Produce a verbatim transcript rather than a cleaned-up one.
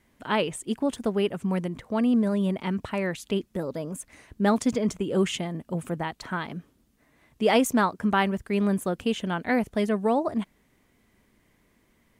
Ice, equal to the weight of more than twenty million Empire State Buildings, melted into the ocean over that time. The ice melt, combined with Greenland's location on Earth, plays a role in